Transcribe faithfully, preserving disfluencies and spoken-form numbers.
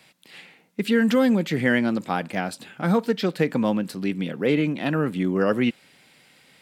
If you're enjoying what you're hearing on the podcast, I hope that you'll take a moment to leave me a rating and a review wherever you